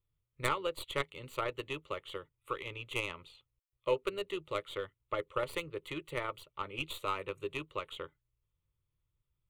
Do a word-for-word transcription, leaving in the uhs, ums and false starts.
Now let's check inside the duplexer for any jams. Open the duplexer by pressing the two tabs on each side of the duplexer.